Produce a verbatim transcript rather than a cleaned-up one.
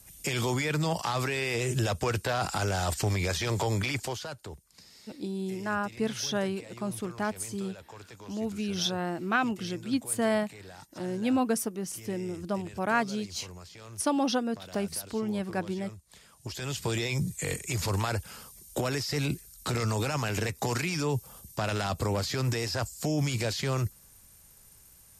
El gobierno abre la puerta a la fumigación con glifosato. I na pierwszej konsultacji mówi, że mam grzybicę, nie mogę sobie z tym w domu poradzić. Co możemy tutaj wspólnie w gabinecie? Usted nos podría informar cuál es el cronograma, el recorrido para la aprobación de esa fumigación.